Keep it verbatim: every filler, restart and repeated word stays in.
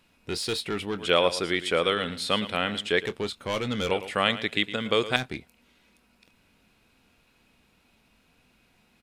The sisters were jealous of each other, and sometimes Jacob was caught in the middle, trying to keep them both happy.